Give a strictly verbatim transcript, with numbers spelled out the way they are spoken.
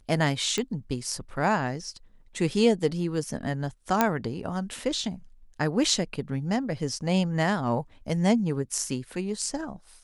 and I shouldn't be surprised to hear that he was an authority on fishing. I wish I could remember his name now, and then you would see for yourself.